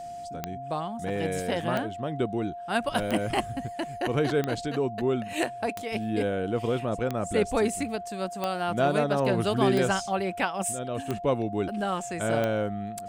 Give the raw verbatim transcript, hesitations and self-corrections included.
cette année. Bon, ça mais serait différent. Je, man- je manque de boules. Il euh, faudrait que j'aille m'acheter d'autres boules. OK. Puis euh, là, il faudrait que je m'en prenne en plastique. C'est pas ici que tu vas, tu vas en trouver non, non, parce non, que nous autres, on les, en, on les casse. Non, non, je touche pas à vos boules. Non, c'est ça. Euh,